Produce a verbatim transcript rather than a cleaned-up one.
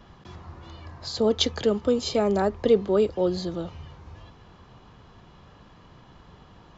сочи крым пансионат прибой отзывы